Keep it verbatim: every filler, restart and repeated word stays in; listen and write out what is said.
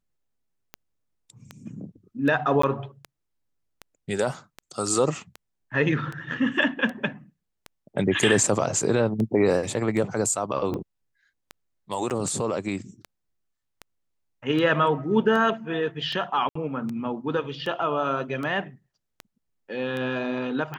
لا برضه. ايه ده؟ تهزر. ايوه. عندي كده سبع اسئله، انت شكلك جايب حاجه صعبه قوي. موجوده في الصاله اكيد. هي موجودة في في الشقة عموما، موجودة في الشقة جماد. آه، لا في